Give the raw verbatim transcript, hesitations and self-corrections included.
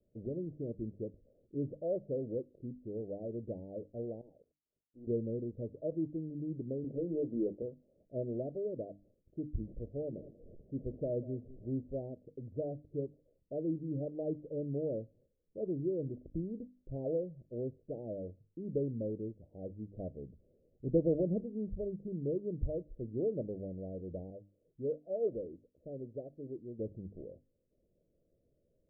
winning championships is also what keeps your ride or die alive. Speedway Motors has everything you need to maintain your vehicle and level it up to peak performance. Superchargers, roof racks, exhaust kits, L E D headlights, and more. Whether you're into speed, power, or style, eBay Motors has you covered. With over one hundred twenty-two million parts for your number one ride or die, you'll always find exactly what you're looking for.